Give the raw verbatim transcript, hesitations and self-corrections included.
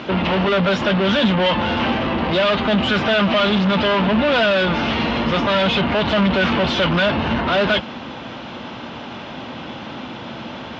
w ogóle bez tego żyć, bo ja odkąd przestałem palić, no to w ogóle zastanawiam się, po co mi to jest potrzebne, ale tak